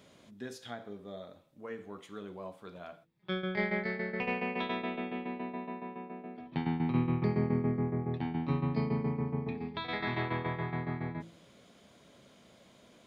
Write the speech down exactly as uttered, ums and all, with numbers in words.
this type of uh, wave works really well for that.